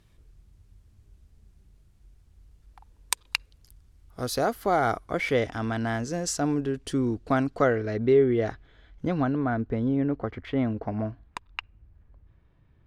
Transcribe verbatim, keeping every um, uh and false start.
Ɔsoafo a ɔhwɛ amanadze do tuu kwan kɔr Liberia nye hɔn mampanyin no kɔtwetwee nkɔmbɔ.